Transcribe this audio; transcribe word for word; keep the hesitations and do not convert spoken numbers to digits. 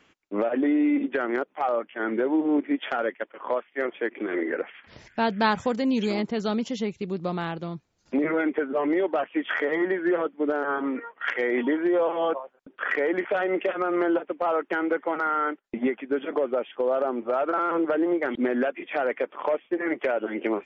ولی جمعیت پراکنده بود، هیچ حرکت خاصی هم شکل نمیگرفت. بعد برخورد نیروی انتظامی چه شکلی بود با مردم؟ نیروی انتظامی و بسیج خیلی زیاد بودن، خیلی زیاد، خیلی سعی میکردن ملت رو پراکنده کنن. یکی دو جا گازاشکوور هم زدن، ولی میگم ملت هیچ حرکت خاصی نمیکردن که